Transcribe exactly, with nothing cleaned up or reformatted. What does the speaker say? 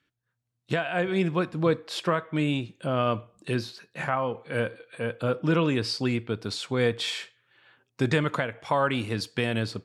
Yeah, I mean, what what struck me uh, is how uh, uh, uh, literally asleep at the switch the Democratic Party has been as a